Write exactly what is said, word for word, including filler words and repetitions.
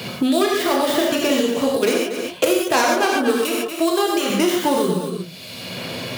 মূল সমস্যাটিকে লক্ষ্য করে এই তাড়নাগুলোকে পুনর্নির্দেশ করুন।